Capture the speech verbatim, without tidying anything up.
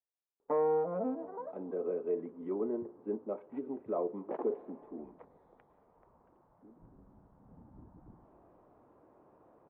Andere Religionen sind nach diesem Glauben Götzentum.